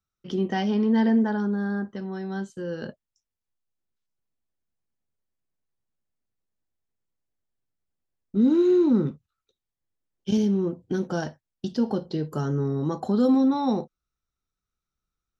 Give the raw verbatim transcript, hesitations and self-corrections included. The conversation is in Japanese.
的に大変になるんだろうなって思います。うん。え、でも、なんか、いとこっていうか、あの、まあ、子供の